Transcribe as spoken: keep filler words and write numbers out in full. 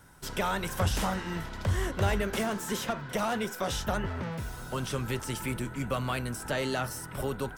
Gar nichts verstanden. Nein, im Ernst, ich hab gar nichts verstanden. Und schon witzig, wie du über meinen Style lachst. Produkt